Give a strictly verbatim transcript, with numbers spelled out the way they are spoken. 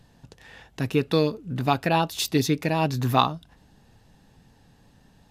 tak je to dva krát čtyři krát dva.